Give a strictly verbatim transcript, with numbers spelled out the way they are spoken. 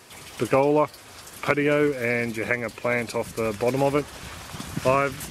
pergola, patio, and you hang a plant off the bottom of it. I've